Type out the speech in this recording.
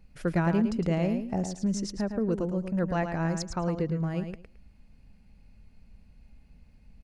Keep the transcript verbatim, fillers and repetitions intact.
Forgot him today? Asked Missus Pepper with a look in her black eyes Polly didn't like.